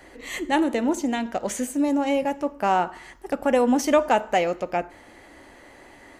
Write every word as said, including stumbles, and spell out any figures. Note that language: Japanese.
なのでもしなんかおすすめの映画とか、なんかこれ面白かったよとか、